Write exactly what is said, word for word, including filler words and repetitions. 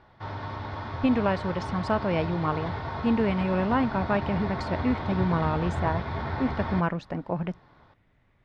Hindulaisuudessa on satoja jumalia. Hindujen ei ole lainkaan vaikea hyväksyä yhtä jumalaa lisää, yhtä kumarusten kohdetta.